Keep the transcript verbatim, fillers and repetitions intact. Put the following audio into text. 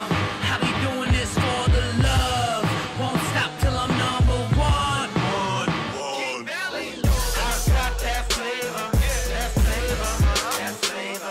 I be doing this for the love. Won't stop till I'm number one. One, one. I got that flavor, that flavor, that flavor.